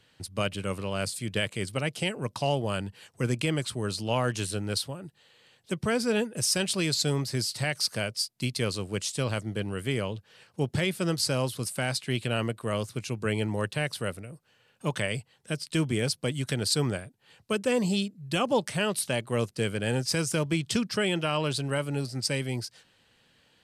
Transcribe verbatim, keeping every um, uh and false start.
budget over the last few decades, but I can't recall one where the gimmicks were as large as in this one. The president essentially assumes his tax cuts, details of which still haven't been revealed, will pay for themselves with faster economic growth, which will bring in more tax revenue. Okay, that's dubious, but you can assume that. But then he double counts that growth dividend and says there'll be two trillion dollars in revenues and savings.